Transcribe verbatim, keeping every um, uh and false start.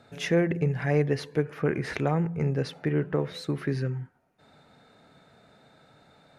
Nurtured in high respect for Islam in the spirit of Sufism.